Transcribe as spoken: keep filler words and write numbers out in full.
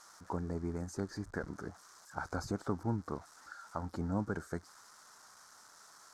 con la evidencia existente, hasta cierto punto, aunque no perfecta.